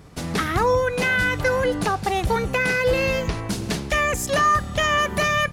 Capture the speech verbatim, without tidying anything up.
A un adulto pregúntale qué es lo que